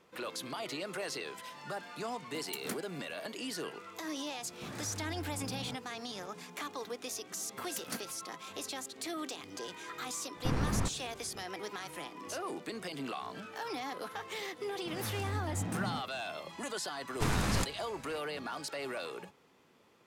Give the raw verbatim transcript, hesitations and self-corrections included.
Looks mighty impressive, but you're busy with a mirror and easel. Oh yes, the stunning presentation of my meal, coupled with this exquisite vista, is just too dandy. I simply must share this moment with my friends. Oh, been painting long? Oh no, not even three hours. Bravo! Riverside Brewhouse at the Old Brewery, Mounts Bay Road.